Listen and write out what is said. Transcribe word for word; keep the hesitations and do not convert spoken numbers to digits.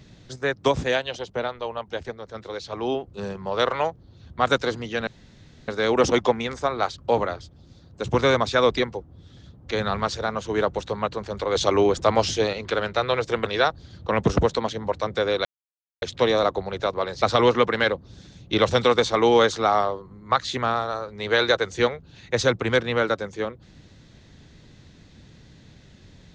de doce años esperando una ampliación de un centro de salud eh, moderno, más de tres millones de euros. Hoy comienzan las obras, después de demasiado tiempo que en Almássera no se hubiera puesto en marcha un centro de salud. Estamos eh, incrementando nuestra indemnidad con el presupuesto más importante de la historia de la Comunitat Valenciana. La salud es lo primero y los centros de salud es la máxima nivel de atención, es el primer nivel de atención.